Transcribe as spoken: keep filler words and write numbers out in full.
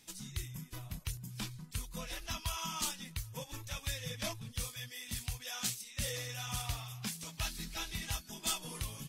kirira tukole namanyi obutawere byokunyoma emirimu bya kirera tupatikanira kuba bulungi